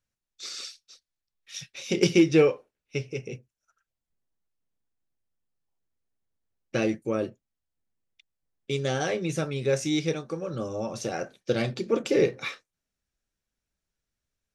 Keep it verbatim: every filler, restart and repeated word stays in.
Y yo, jejeje. Tal cual. Y nada, y mis amigas sí dijeron como no, o sea, tranqui porque, ah,